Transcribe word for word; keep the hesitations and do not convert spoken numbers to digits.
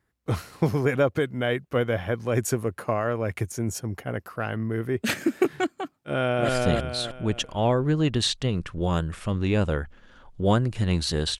lit up at night by the headlights of a car like it's in some kind of crime movie. uh, Things which are really distinct one from the other. One can exist